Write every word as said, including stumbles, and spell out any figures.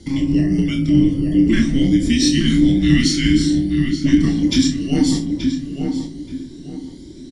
complejo difícil, a veces, a veces, muchísimo más, muchísimo más.